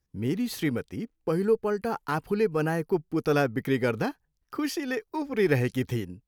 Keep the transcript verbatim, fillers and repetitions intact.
मेरी श्रीमती पहिलोपल्ट आफूले बनाएको पुतला बिक्री गर्दा खुसीले उफ्रिरहेकी थिइन्।